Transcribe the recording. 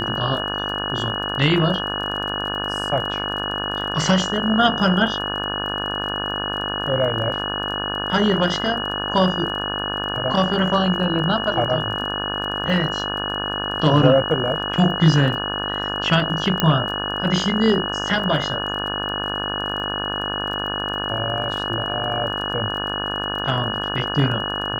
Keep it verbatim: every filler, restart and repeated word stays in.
Daha uzun. Neyi var? Saç. O saçlarını ne yaparlar? Örerler. Hayır, başka? Kuaför. Para. Kuaföre falan giderler. Ne yaparlar? Para. Evet. Doğru. Boyatırlar. Çok güzel. Şu an iki puan. Hadi şimdi sen başlat. Başlattım. Tamam, bekliyorum.